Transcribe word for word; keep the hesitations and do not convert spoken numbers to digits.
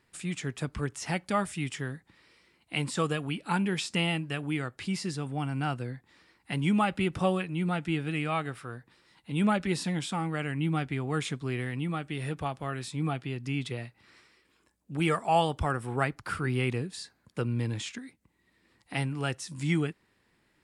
future, to protect our future, and so that we understand that we are pieces of one another. And you might be a poet, and you might be a videographer, and you might be a singer-songwriter, and you might be a worship leader, and you might be a hip-hop artist, and you might be a D J. We are all a part of Ripe Creatives, the ministry. And let's view it